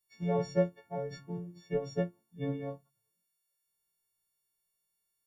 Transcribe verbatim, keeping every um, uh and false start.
Joseph High School, Joseph, New York.